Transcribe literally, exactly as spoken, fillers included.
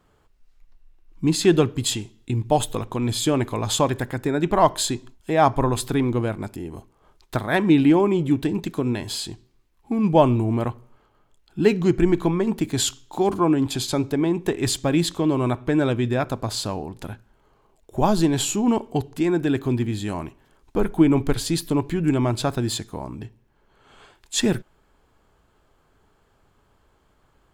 Mi siedo al P C, imposto la connessione con la solita catena di proxy e apro lo stream governativo. tre milioni di utenti connessi. Un buon numero. Leggo i primi commenti che scorrono incessantemente e spariscono non appena la videata passa oltre. Quasi nessuno ottiene delle condivisioni, per cui non persistono più di una manciata di secondi. Cerco